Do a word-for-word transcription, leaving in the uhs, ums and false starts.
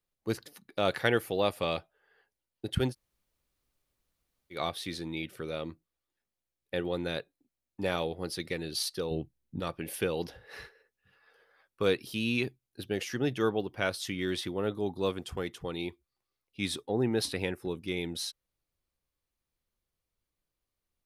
With uh, Kiner Falefa, the Twins the offseason need for them, and one that now, once again, is still not been filled. But he has been extremely durable the past two years. He won a Gold Glove in twenty twenty. He's only missed a handful of games.